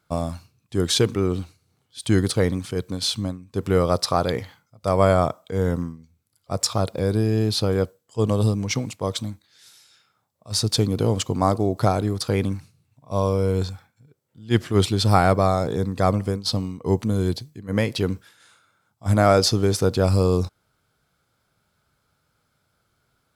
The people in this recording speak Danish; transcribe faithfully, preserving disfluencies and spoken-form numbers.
og det er eksempel styrketræning, fitness, men det blev jeg ret træt af. Og der var jeg øhm, ret træt af det, så jeg prøvede noget, der hedder motionsboksning. Og så tænkte jeg, det var sgu meget god cardio-træning. Og øh, lige pludselig så har jeg bare en gammel ven, som åbnede et M M A-gym. Og han har jo altid vidst, at jeg havde